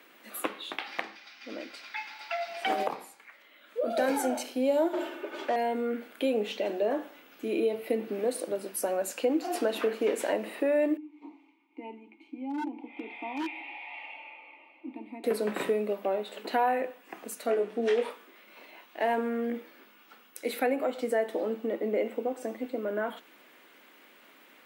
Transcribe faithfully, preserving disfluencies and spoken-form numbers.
Jetzt nicht. Moment. So, jetzt. Und dann sind hier ähm, Gegenstände, die ihr finden müsst, oder sozusagen das Kind. Zum Beispiel hier ist ein Föhn, der liegt hier, dann drückt ihr drauf und dann hört ihr so ein Föhngeräusch. Total das tolle Buch. Ähm, ich verlinke euch die Seite unten in der Infobox, dann könnt ihr mal nach.